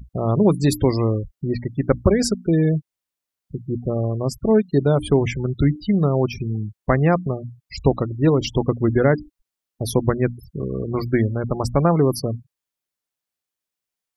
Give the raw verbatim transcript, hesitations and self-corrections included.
Ну вот здесь тоже есть какие-то пресеты, какие-то настройки, да, все, в общем, интуитивно, очень понятно, что как делать, что как выбирать. Особо нет нужды на этом останавливаться.